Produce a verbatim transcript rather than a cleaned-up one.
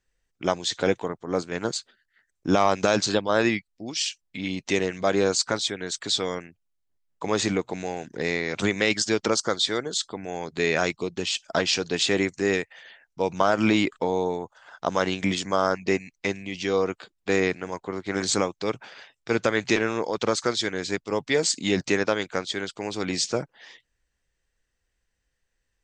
La música le corre por las venas. La banda de él se llama The Big Push y tienen varias canciones que son, ¿cómo decirlo? Como eh, remakes de otras canciones, como de I Got the Sh- I Shot the Sheriff de Bob Marley o I'm an Englishman de en New York de no me acuerdo quién es el autor, pero también tienen otras canciones eh, propias y él tiene también canciones como solista.